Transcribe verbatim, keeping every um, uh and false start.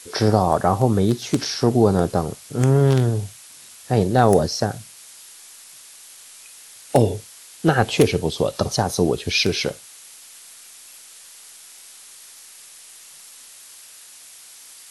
知道，然后没去吃过呢。等，嗯，哎，那我下，哦，那确实不错。等下次我去试试。